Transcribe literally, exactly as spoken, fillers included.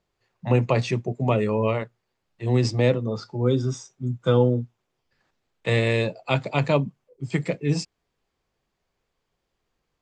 uma empatia um pouco maior, e um esmero nas coisas. Então, é, a- acaba, fica, eles